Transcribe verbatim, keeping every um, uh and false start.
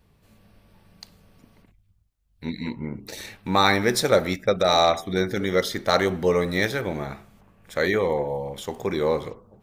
Mm, mm, mm. Ma invece la vita da studente universitario bolognese com'è? Cioè io sono curioso.